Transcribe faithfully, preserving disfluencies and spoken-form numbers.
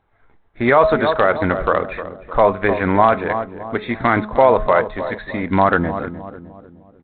He also describes an approach called vision logic, which he finds qualified to succeed modernism.